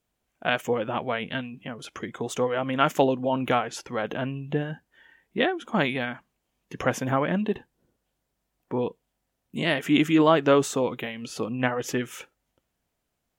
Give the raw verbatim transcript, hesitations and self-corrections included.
uh, for it that way, and you know, it was a pretty cool story. I mean, I followed one guy's thread, and uh, yeah, it was quite uh, depressing how it ended. But yeah, if you if you like those sort of games, sort of narrative